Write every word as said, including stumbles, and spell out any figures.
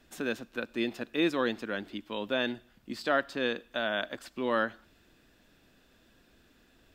so this, that the intent is oriented around people, then you start to uh, explore